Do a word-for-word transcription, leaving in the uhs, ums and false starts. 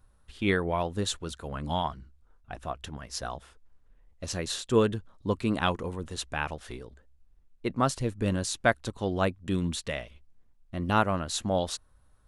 Here, while this was going on, I thought to myself, as I stood looking out over this battlefield. It must have been a spectacle like doomsday, and not on a small scale.